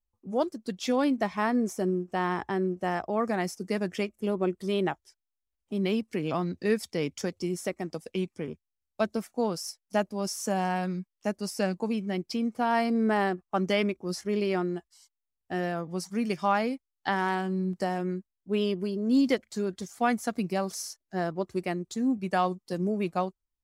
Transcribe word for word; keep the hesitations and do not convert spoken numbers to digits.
wanted to join the hands and uh, and uh, organize together great global cleanup in April on Earth Day, twenty-second of April. But of course, that was um, that was uh, COVID nineteen time. Uh, pandemic was really on uh, was really high, and um, we we needed to to find something else uh, what we can do without uh, moving out